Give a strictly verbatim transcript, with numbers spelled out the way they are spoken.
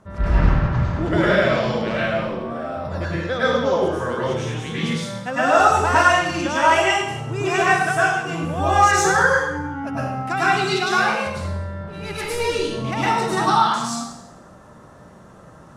Well, well, well. Hello, ferocious beast. Hello, Kindly Giant. We have something for you, sir. Kindly Giant? It's me, Hamilton Hawks.